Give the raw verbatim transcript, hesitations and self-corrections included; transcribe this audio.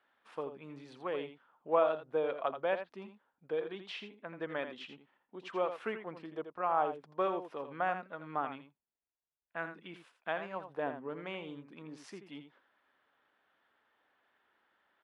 fought in this way were the Alberti, the Ricci and the Medici, which were frequently deprived both of men and money, and if any of them remained in the city,